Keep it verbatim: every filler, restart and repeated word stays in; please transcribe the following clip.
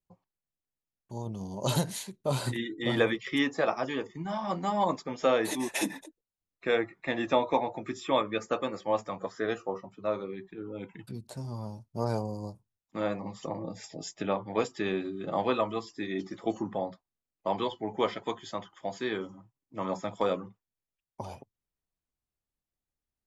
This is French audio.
Oh non. Et, et il Ouais. avait crié, tu sais, à la radio, il avait fait non, non, un truc comme ça et tout. Que- Quand il était encore en compétition avec Verstappen, à ce moment-là, c'était encore serré, je crois, au championnat avec, euh, avec lui. Putain, ouais, ouais, ouais. Ouais. Ouais, non, ça, ça, c'était là. En vrai, c'était, en vrai, l'ambiance était, était trop cool, par contre. L'ambiance, pour le coup, à chaque fois que c'est un truc français, euh, une ambiance incroyable. Ouais.